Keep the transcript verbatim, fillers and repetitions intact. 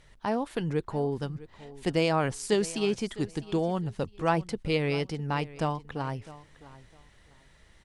I often recall them, for they are associated with the dawn of a brighter period in my dark life.